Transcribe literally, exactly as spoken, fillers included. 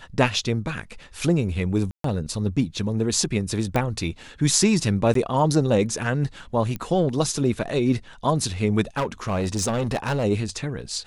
dashed him back, flinging him with violence on the beach among the recipients of his bounty, who seized him by the arms and legs and, while he called lustily for aid, answered him with outcries designed to allay his terrors.